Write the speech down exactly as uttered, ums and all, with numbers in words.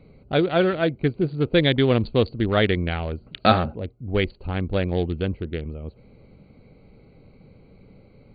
I, I don't, I, because this is the thing I do when I'm supposed to be writing now, is uh-huh. like waste time playing old adventure games. I was